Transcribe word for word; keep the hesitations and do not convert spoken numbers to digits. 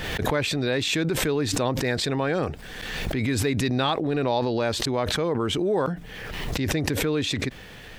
The question today, should the Phillies dump Dancing on My Own? Because they did not win it all the last two Octobers. Or do you think the Phillies should